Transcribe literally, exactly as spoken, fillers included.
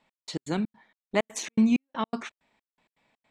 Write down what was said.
Let's renew our